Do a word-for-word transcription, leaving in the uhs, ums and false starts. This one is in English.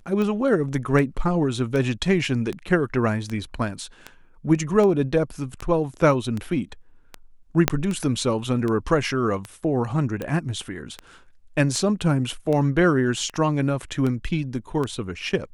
I was aware of the great powers of vegetation that characterize these plants, which grow at a depth of twelve thousand feet, reproduce themselves under a pressure of four hundred atmospheres, and sometimes form barriers strong enough to impede the course of a ship.